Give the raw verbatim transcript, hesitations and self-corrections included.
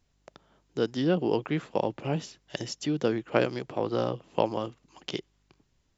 the dealer would agree for a price and steal the required milk powder from a market